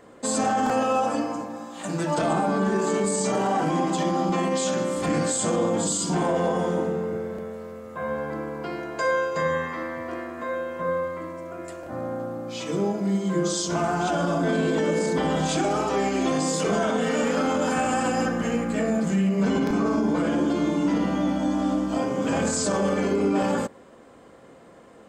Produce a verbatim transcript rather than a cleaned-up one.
And the darkness inside you makes you feel so small. Show me your smile. Show me your smile. Show me your smile. You're happy can be nowhere unless all your life.